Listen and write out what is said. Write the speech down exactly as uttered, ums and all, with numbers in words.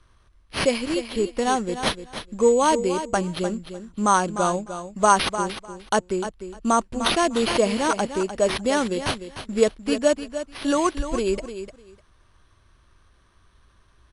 ਸ਼ਹਿਰੀ ਖੇਤਰਾਂ ਵਿੱਚ ਗੋਆ ਦੇ ਪੰਜਮ, ਮਾਰਗਾਓ, ਵਾਸਕੋ ਅਤੇ ਮਾਪੂਸਾ ਦੇ ਸ਼ਹਿਰਾਂ ਅਤੇ ਕਸਬਿਆਂ ਵਿੱਚ ਵਿਅਕਤੀਗਤ ਫਲੋਟ ਪਰੇਡ